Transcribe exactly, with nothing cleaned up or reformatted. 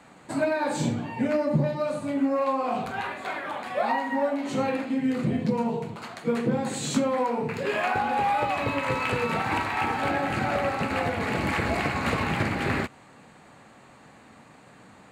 Snatch, you're a pro wrestling gorilla. I'm going to try to give you people the best show. Yeah!